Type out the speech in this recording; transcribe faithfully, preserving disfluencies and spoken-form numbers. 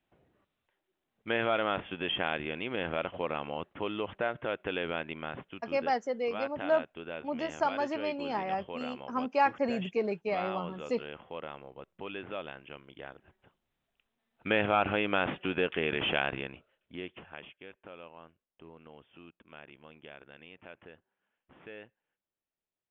محور مسدود شهریانی، محور خرما، तुल्लुख्तर था तलेवादी मस्तूद। आगे बच्चे देखे मतलब मुझे समझ में नहीं आया कि हम क्या खरीद के लेके आए वहाँ से। خرما پلزال انجام می‌گردد. محورهای مسدود غیر شهریانی: یک هشگرد طالقان، دو نوسود مریمان گردنه تته، سه